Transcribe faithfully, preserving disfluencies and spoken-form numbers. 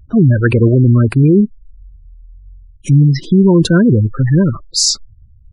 I'll never get a woman like me. And he won't either, perhaps.